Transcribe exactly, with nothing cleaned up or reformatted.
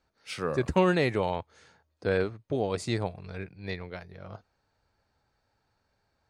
是，就都是那种对布偶系统的那种感觉吧。